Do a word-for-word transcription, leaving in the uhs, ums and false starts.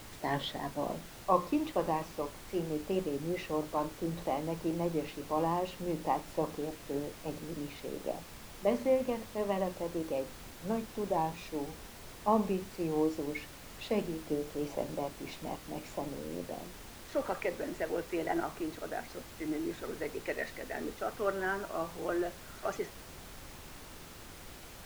társával. A Kincsvadászok című tévéműsorban tűnt fel neki Megyesi Balázs műtárgy szakértő egyénisége. Beszélgetve vele pedig egy nagy tudású, ambiciózus, segítőkész embert ismert meg személyében. Sokak kedvence volt télen a Kincsvadászok című műsor az egyik kereskedelmi csatornán, ahol azt hiszem,